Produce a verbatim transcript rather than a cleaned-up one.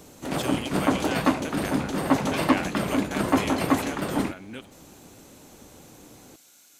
trừ những khoản đó ra thì tất cả tất cả những loại khác đều phép là nước